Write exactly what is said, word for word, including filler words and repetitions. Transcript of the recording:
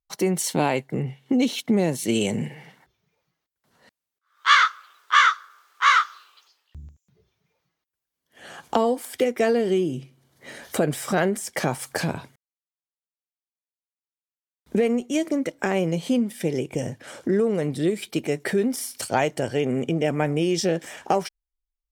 den zweiten nicht mehr sehen. Auf der Galerie von Franz Kafka. Wenn irgendeine hinfällige, lungensüchtige Kunstreiterin in der Manege auf